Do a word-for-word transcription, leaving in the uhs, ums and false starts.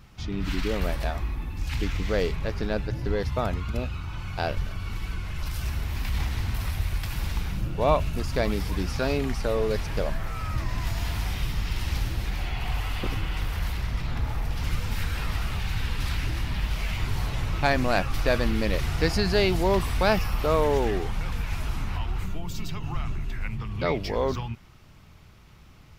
you need to be doing right now. Be great. That's another severe spawn, isn't it? I don't know. Well, this guy needs to be slain, so let's kill him. Time left, seven minutes. This is a world quest, though. Our forces have rallied and the no world. On